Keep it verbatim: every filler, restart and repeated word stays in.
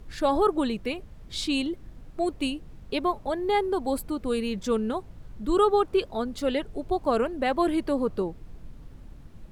শহরগুলিতে শিল, পুঁতি এবং অন্যান্য বস্তু তৈরির জন্য দূরবর্তী অঞ্চলের উপকরণ ব্যবহৃত হত।